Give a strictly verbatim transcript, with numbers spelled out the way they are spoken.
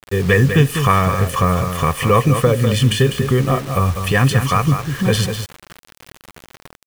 valpe fra, fra, fra flokken, før de ligesom selv begynder at fjerne sig fra dem. Altså,